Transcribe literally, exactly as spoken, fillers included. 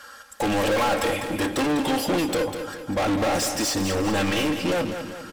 Como remate de todo el conjunto, Balbás diseñó una media